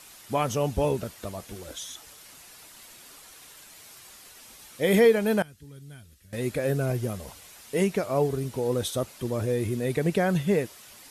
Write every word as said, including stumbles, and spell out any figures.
vaan se on poltettava tulessa. Ei heidän enää tule nälkä, eikä enää jano, eikä aurinko ole sattuva heihin, eikä mikään he